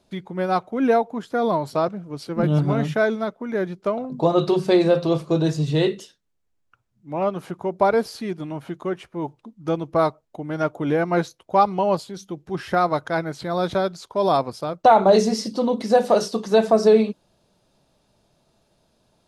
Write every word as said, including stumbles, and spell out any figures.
de comer na colher o costelão, sabe? Você vai Uhum. desmanchar ele na colher. De tão, Quando tu fez a tua, ficou desse jeito? mano, ficou parecido. Não ficou, tipo, dando pra comer na colher, mas com a mão, assim, se tu puxava a carne assim, ela já descolava, sabe? Tá, mas e se tu não quiser, fa- se tu quiser fazer em